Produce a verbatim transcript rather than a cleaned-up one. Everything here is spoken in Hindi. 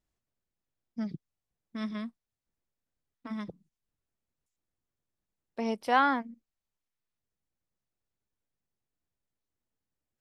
हम्म हम्म हम्म हम्म। पहचान।